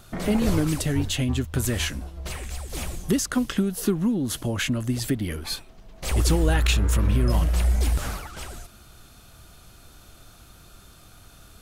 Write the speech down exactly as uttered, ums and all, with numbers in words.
any momentary change of possession. This concludes the rules portion of these videos. It's all action from here on.